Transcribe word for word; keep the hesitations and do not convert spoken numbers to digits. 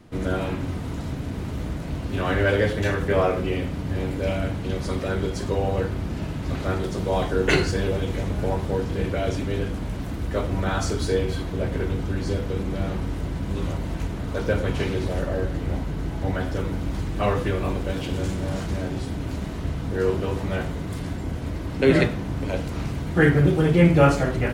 And, um, you know, I guess we never feel out of a game. And, uh, you know, sometimes it's a goal or sometimes it's a blocker. But say, I think on the four and four today, Bazzy made a couple massive saves, but that could have been three zip. And, um, you know, that definitely changes our, our you know, momentum, how we're feeling on the bench. And then, uh, yeah, just we're able to build from there. No, you yeah. Go ahead. Great. When, when a game does start to get